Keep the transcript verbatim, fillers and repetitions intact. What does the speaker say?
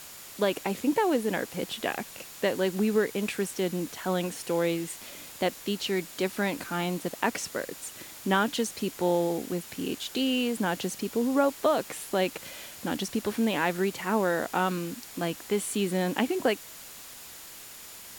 like, I think that was in our pitch deck, that, like, we were interested in telling stories that featured different kinds of experts, not just people with P H Ds, not just people who wrote books, like, not just people from the ivory tower. Um, like, this season, I think, like,